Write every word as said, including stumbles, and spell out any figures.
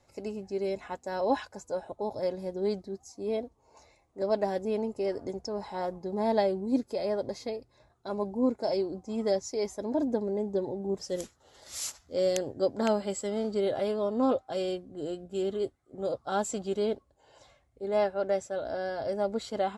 ka dhigi jireen xataa wax kasta oo xuquuq ay lahayd way duudsiyeen. gabadha haddii ninkeeda dhinto waxaa dumaalaya wiilkii ayada dhashay ama guurka ayuu u diidaa si aysan mar dambe nin dambe u guursanin. gabdhaha waxay sameyn jireen ayagoo nool ayay geeri aasi jireen. ilaahay wuxuu dhahay idaa bushira